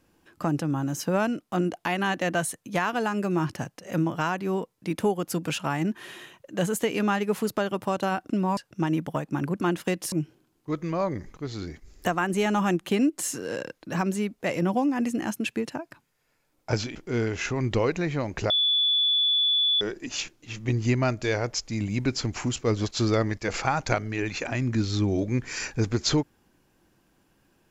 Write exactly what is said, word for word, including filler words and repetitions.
konnte man es hören. Und einer, der das jahrelang gemacht hat, im Radio die Tore zu beschreien, das ist der ehemalige Fußballreporter Manni Breukmann. Gut, Manfred. Guten Morgen, grüße Sie. Da waren Sie ja noch ein Kind. Haben Sie Erinnerungen an diesen ersten Spieltag? Also äh, schon deutlicher und klar. Ich, ich bin jemand, der hat die Liebe zum Fußball sozusagen mit der Vatermilch eingesogen. Das bezog